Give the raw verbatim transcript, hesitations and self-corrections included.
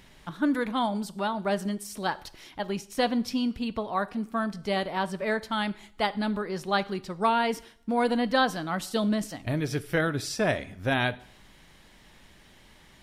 A hundred homes while residents slept. At least seventeen people are confirmed dead as of airtime. That number is likely to rise. More than a dozen are still missing. And is it fair to say that